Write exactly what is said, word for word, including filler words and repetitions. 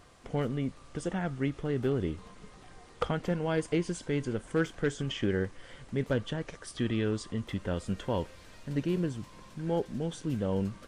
importantly, does it have replayability? Content-wise, Ace of Spades is a first-person shooter made by Jagex Studios in two thousand twelve, and the game is mo mostly known